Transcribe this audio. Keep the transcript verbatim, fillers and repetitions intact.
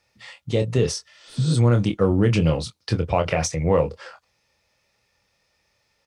Get this. This is one of the originals to the podcasting world.